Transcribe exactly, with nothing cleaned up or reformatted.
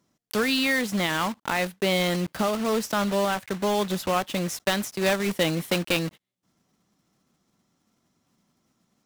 three years now. I've been co-host on Bowl After Bowl, just watching Spence do everything, thinking,